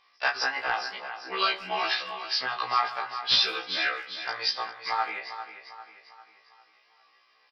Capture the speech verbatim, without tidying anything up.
Tak zaneprázdnil. We're like Martha. Sme ako Marta. Instead of Mary. Namiesto Márie.